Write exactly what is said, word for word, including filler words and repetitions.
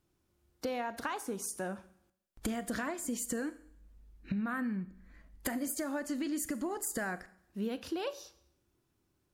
Der dreißigste. Der dreißigste? Mann, dann ist ja heute Willis Geburtstag. Wirklich?